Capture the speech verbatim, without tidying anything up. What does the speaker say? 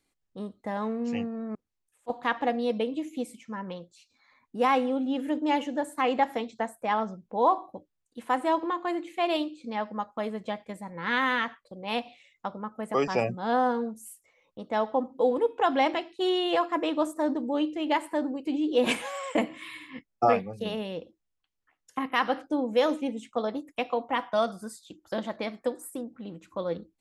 Então, Sim. focar para mim é bem difícil ultimamente. E aí o livro me ajuda a sair da frente das telas um pouco e fazer alguma coisa diferente, né? Alguma coisa de artesanato, né? Alguma coisa com Pois as é. mãos. Então, com- o único problema é que eu acabei gostando muito e gastando muito dinheiro. Ah, imagino. Porque acaba que tu vê os livros de colorir, tu quer comprar todos os tipos. Eu já tenho até uns cinco livros de colorir.